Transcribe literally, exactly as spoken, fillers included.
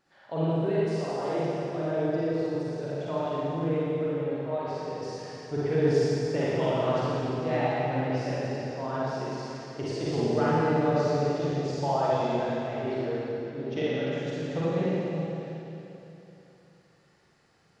On the flip side, I know deal sources that are charging really premium prices because they've got a nice B D deck, and when they send it to clients, it's it's it's all branded nicely, and it just inspires you that, okay, here's a really legitimate, trusted company.